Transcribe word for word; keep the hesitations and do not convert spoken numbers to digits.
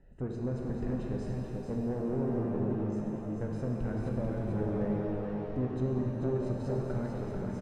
There's less pretentious and more worldly beliefs that sometimes about his own way, the absorbing force of self-consciousness.